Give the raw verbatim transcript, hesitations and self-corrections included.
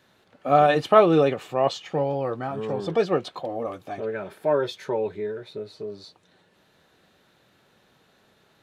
Uh, it's probably like a frost troll or a mountain mm. troll, someplace where it's cold, I would think. So we got a forest troll here, so this is